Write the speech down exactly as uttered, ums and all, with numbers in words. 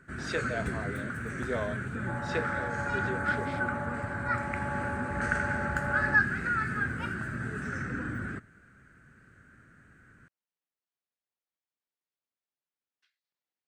现代化的、比较现代的这些设施。